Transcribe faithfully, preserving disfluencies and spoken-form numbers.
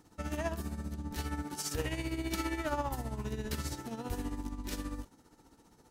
Yeah, say all is fine.